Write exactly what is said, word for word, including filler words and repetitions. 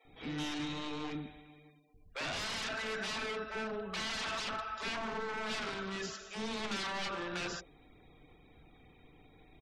فآت ذا القربى حقه والمسكين وابن